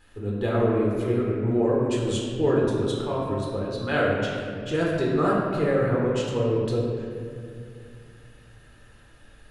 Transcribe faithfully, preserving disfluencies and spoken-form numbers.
With a dowry of three hundred more, which was poured into his coffers by his marriage, Jeff did not care how much toil it took